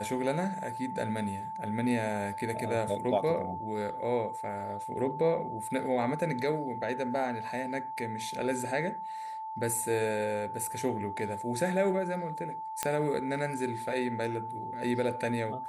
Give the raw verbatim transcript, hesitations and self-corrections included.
شغلنا اكيد المانيا. المانيا كده كده في اوروبا، توقعت طبعا. واه ففي اوروبا، وفي ن- وعامه الجو بعيدا بقى عن الحياه هناك مش ألذ حاجه. بس آه، بس كشغل وكده، وسهل قوي بقى زي ما قلت لك، سهل قوي ان انا انزل في اي بلد واي بلد تانية.